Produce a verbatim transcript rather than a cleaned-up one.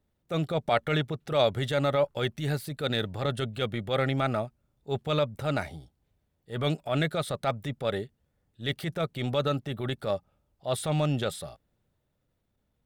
ମହମ୍ମଦଙ୍କ ପାଟଳୀପୁତ୍ର ଅଭିଯାନର ଐତିହାସିକ ନିର୍ଭରଯୋଗ୍ୟ ବିବରଣୀମାନ ଉପଲବ୍ଧ ନାହିଁ ଏବଂ ଅନେକ ଶତାବ୍ଦୀ ପରେ ଲିଖିତ କିମ୍ବଦନ୍ତୀଗୁଡ଼ିକ ଅସମଞ୍ଜସ ।